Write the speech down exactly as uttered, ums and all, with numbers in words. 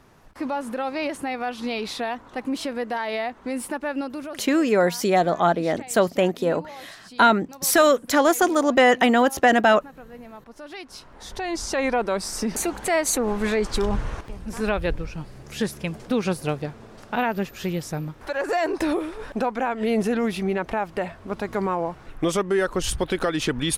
Chyba zdrowie jest najważniejsze, tak mi się wydaje, więc na pewno dużo... To your Seattle audience, so thank you. Um, so tell us a little bit, I know it's been about... Naprawdę nie ma po co żyć. Szczęścia i radości. Sukcesu w życiu. Zdrowia dużo, wszystkim, dużo zdrowia, a radość przyjdzie sama. Prezentów. Dobra między ludźmi, naprawdę, bo tego mało. No żeby jakoś spotykali się bliscy.